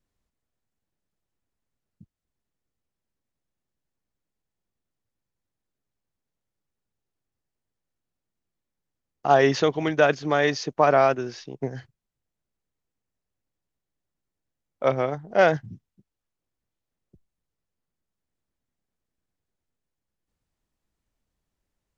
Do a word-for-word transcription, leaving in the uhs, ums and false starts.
Aí são comunidades mais separadas, assim, né? Aham. É.